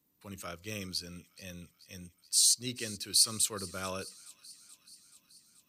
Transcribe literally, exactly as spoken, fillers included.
twenty-five games and, and, and sneak into some sort of ballot